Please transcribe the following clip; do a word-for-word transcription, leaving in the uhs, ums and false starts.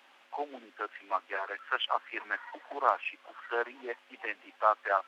comunității maghiare să-și afirme cu curaj și cu tărie identitatea